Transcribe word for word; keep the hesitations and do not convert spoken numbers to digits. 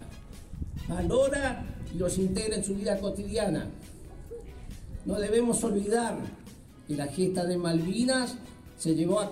valora y los integra en su vida cotidiana. No debemos olvidar que la gesta de Malvinas se llevó a